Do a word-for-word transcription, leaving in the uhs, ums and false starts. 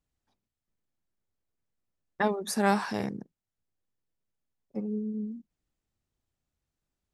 أوي بصراحة يعني. أم،